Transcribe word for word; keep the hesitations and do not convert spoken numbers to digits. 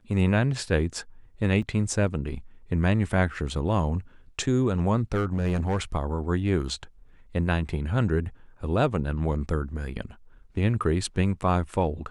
In the United States, in eighteen seventy, in manufactures alone, two and one-third million horsepower were used. In nineteen hundred, eleven and one-third million, the increase being fivefold.